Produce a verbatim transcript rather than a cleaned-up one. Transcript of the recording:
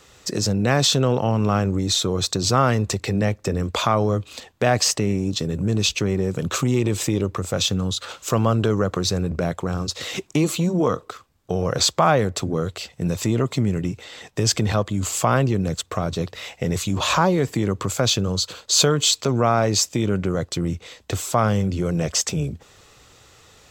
is a national online resource designed to connect and empower backstage and administrative and creative theater professionals from underrepresented backgrounds. If you work or aspire to work in the theater community, this can help you find your next project. And if you hire theater professionals, search the Rise Theater Directory to find your next team.